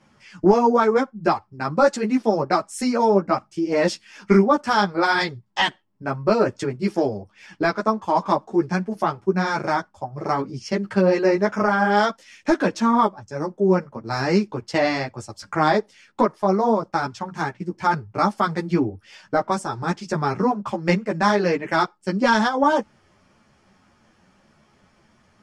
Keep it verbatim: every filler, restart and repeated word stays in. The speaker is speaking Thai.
ดับเบิลยู ดับเบิลยู ดับเบิลยู ดอท นัมเบอร์ ยี่สิบสี่ ดอท ซี โอ ดอท ที เอช หรือว่าทาง ไลน์ แอท นัมเบอร์ ยี่สิบสี่ แล้วก็ต้องขอขอบคุณท่านผู้ฟังผู้น่ารักของเราอีกเช่นเคยเลยนะครับถ้าเกิดชอบอาจจะรบกวนกดไลค์กดแชร์กด Subscribe กด Follow ตามช่องทางที่ทุกท่านรับฟังกันอยู่แล้วก็สามารถที่จะมาร่วมคอมเมนต์กันได้เลยนะครับสัญญาฮะว่า